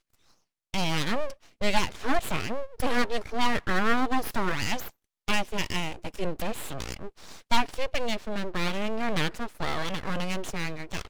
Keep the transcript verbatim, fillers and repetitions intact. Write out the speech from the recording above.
And you get coaching to help you clear all the stories, aka the conditioning, that's keeping you from embodying your natural flow and owning and sharing your gifts.